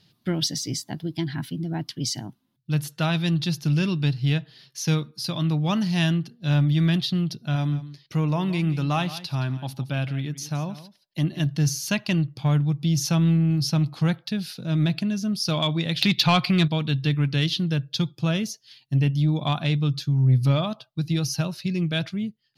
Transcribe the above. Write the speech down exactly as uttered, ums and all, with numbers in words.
processes that we can have in the battery cell. Let's dive in just a little bit here. So, so on the one hand, um, you mentioned um, prolonging the lifetime of the battery itself. And, and the second part would be some some corrective uh, mechanisms. So are we actually talking about a degradation that took place and that you are able to revert with your self-healing battery?